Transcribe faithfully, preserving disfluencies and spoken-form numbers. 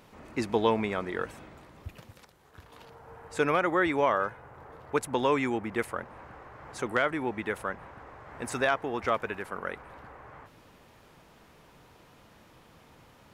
is below me on the Earth. So no matter where you are, what's below you will be different. So gravity will be different, and so the apple will drop at a different rate.